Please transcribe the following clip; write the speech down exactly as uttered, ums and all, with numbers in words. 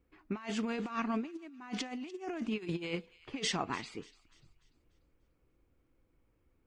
مجموعه برنامه مجله رادیویی کشاورزی.